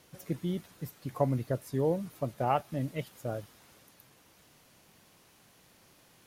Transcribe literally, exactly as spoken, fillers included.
Sein Arbeitsgebiet ist die Kommunikation von Daten in Echtzeit.